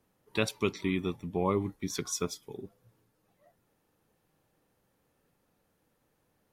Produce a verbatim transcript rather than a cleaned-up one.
desperately that the boy would be successful.